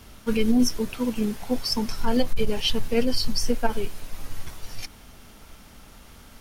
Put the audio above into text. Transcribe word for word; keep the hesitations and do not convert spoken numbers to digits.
S'organisent autour d'une cour centrale et la chapelle sont séparées.